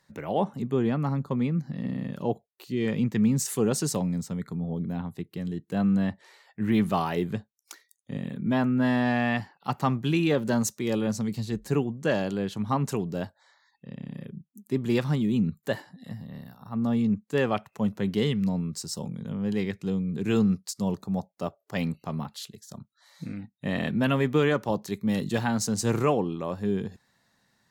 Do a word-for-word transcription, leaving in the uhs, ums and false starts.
bra i början när han kom in. Eh, och eh, inte minst förra säsongen som vi kommer ihåg när han fick en liten eh, revive. Eh, men eh, att han blev den spelaren som vi kanske trodde, eller som han trodde, eh, det blev han ju inte. Eh, han har ju inte varit point per game någon säsong. Han har legat lugn runt noll komma åtta poäng per match liksom. Mm. Eh, men om vi börjar, Patrik, med Johanssons roll då, hur